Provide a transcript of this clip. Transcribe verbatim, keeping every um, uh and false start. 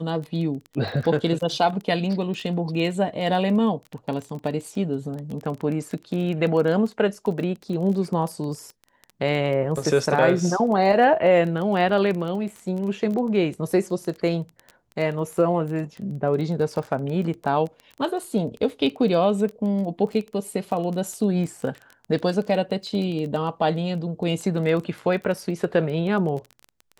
navio, porque eles achavam que a língua luxemburguesa era alemão, porque elas são parecidas, né? Então, por isso que demoramos para descobrir que um dos nossos é, ancestrais Ancestrais. não era, é, não era alemão e sim luxemburguês. Não sei se você tem é, noção, às vezes, de- da origem da sua família e tal. Mas, assim, eu fiquei curiosa com o porquê que você falou da Suíça. Depois eu quero até te dar uma palhinha de um conhecido meu que foi para a Suíça também e amou.